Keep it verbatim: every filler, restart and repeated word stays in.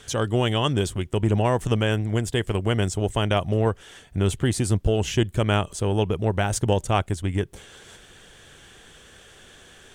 are going on this week. They'll be tomorrow for the men, Wednesday for the women, so we'll find out more, and those preseason polls should come out, so a little bit more basketball talk as we get